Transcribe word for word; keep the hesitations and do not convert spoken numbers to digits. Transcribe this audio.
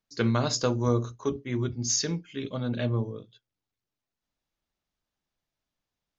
The masterwork could be written simply on an emerald.